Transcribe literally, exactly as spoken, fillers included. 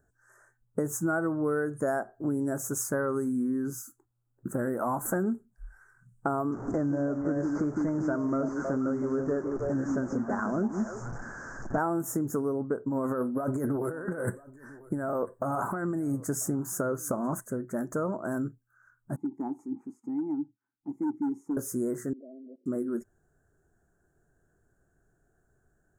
It's not a word that we necessarily use very often. Um, in the Buddhist teachings, I'm most familiar with it in the sense of balance. Balance seems a little bit more of a rugged word, or, you know, uh, harmony just seems so soft or gentle, and I think that's interesting, and I think the association that was made with